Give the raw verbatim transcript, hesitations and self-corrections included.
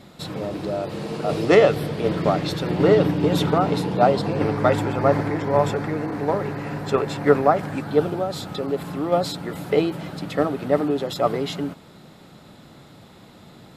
And uh, uh, live in Christ. To live is Christ, and die is gain. When Christ, who is our life, appears, will also appear in glory. So it's your life that you've given to us, to live through us. Your faith, it's eternal. We can never lose our salvation.